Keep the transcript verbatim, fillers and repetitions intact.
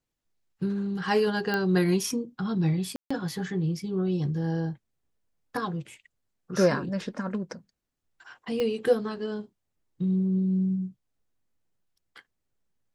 嗯，还有那个美人心啊，美人心好像是林心如演的大陆剧，不对呀，是。那是大陆的。还有一个那个，嗯，